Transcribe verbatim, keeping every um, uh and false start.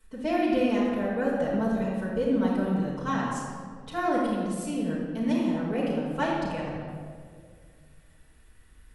The very day after I wrote that Mother had forbidden my going to the class, Charlie came to see her, and they had a regular fight together.